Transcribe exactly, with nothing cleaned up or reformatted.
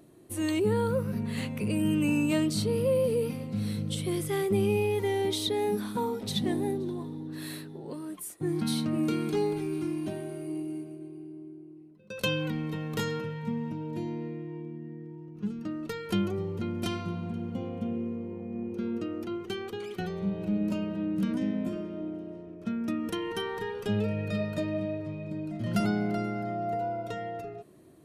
自由给你氧气，却在你的身后沉默我自己。